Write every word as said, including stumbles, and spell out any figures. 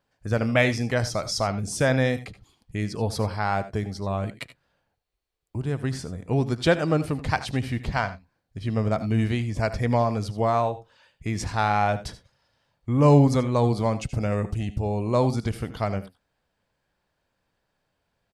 He's had amazing guests like Simon Sinek. He's also had things like, what did he have recently? Oh, the gentleman from Catch Me If You Can. If you remember that movie, he's had him on as well. He's had loads and loads of entrepreneurial people, loads of different kind of